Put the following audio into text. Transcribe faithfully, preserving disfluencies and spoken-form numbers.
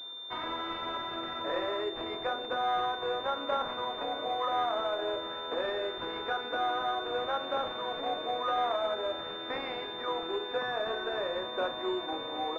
E ci cantate nanda su popolare, e ci cantate nanda su popolare, figlio putelle sta giù popolare.